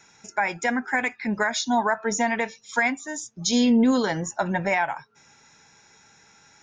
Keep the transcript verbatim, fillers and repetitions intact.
by Democratic Congressional Representative Francis G. Newlands of Nevada.